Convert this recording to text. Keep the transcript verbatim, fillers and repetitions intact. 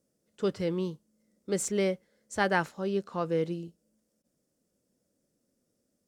توتمی، مثل صدف‌های کاوری.